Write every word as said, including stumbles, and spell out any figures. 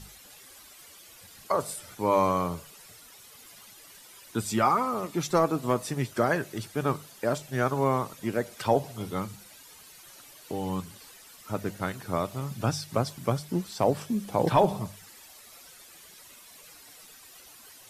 Das war... Das Jahr gestartet war ziemlich geil. Ich bin am ersten Januar direkt tauchen gegangen und hatte keinen Kater. Was, was, was du? Saufen? Tauchen? Tauchen.